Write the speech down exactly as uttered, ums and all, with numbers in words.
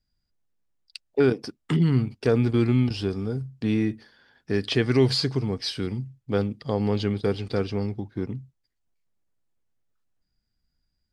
Evet, kendi bölümüm üzerine bir e, çeviri ofisi kurmak istiyorum. Ben Almanca mütercim tercümanlık okuyorum.